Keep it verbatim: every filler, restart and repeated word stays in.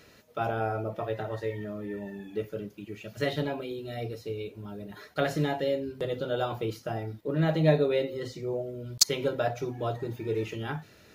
para mapakita ko sa inyo yung different features niya. Pasensya na maingay kasi umaga na. Kalasin natin, ganito na lang ang FaceTime. Una natin gagawin is yung single bath tube mod configuration niya.